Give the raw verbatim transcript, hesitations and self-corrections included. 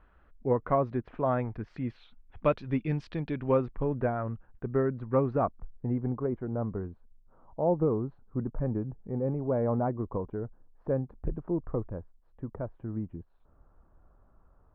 or caused its flying to cease, but the instant it was pulled down, the birds rose up in even greater numbers. All those who depended in any way on agriculture sent pitiful protests to Castor Regis.